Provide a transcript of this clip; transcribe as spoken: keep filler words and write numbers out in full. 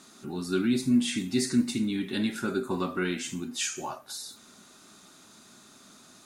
was the reason she discontinued any further collaboration with Schwartz.